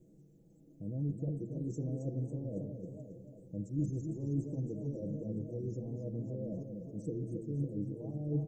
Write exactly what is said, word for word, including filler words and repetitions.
And then we kept the days of unleavened bread. And Jesus rose from the dead on the days of unleavened bread. And so he became a live